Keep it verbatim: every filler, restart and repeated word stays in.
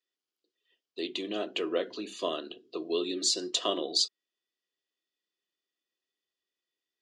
They do not directly fund the Williamson Tunnels